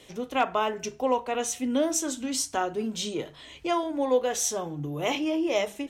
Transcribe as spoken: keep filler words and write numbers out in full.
do trabalho de colocar as finanças do Estado em dia e a homologação do R R F